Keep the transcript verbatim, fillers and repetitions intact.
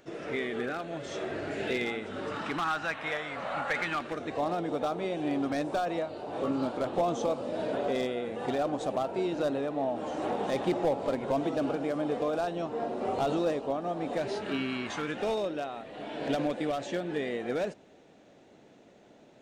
que le damos, eh, que más allá que hay un pequeño aporte económico también en indumentaria con nuestro sponsor, eh, que le damos zapatillas, le damos equipos para que compitan prácticamente todo el año, ayudas económicas y sobre todo la, la motivación de, de ver